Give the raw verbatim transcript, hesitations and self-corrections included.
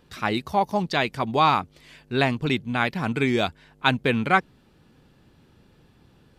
ไขข้อข้องใจคำว่าแหล่งผลิตนายทหารเรืออันเป็นราก